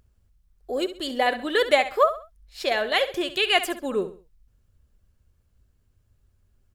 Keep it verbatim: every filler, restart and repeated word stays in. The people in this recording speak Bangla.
ওই পিলারগুলো দেখো, শ্যাওলায় ঢেকে গেছে পুরো।